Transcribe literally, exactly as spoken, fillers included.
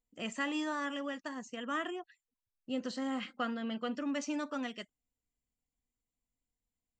he salido a darle vueltas hacia el barrio y entonces cuando me encuentro un vecino con el que